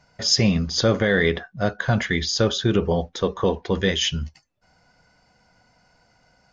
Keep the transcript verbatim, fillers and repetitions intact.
A scene so varied, a country so suitable to cultivation.